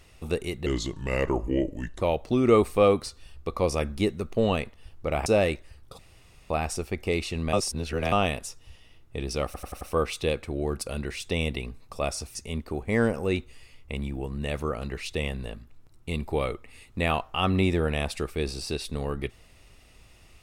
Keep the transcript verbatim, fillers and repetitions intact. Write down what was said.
the It Doesn't Matter What We Call Pluto, folks, because I get the point. But I say classification is science. It is our first step towards understanding. Classify incoherently, and you will never understand them. End quote. Now, I'm neither an astrophysicist nor a